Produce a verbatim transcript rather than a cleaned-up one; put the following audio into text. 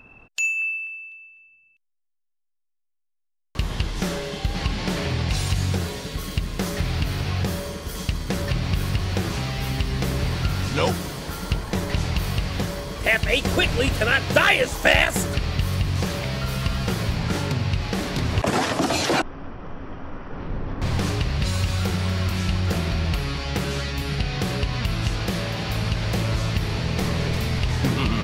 Nope. Tap A quickly to not die as fast!